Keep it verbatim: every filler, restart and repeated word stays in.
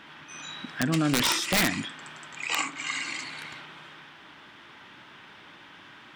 I don't understand.